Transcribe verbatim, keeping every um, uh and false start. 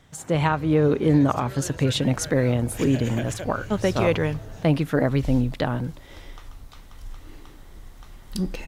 To have you in the Office of Patient Experience leading this work. Well, thank so, you, Adrienne. Thank you for everything you've done. Okay.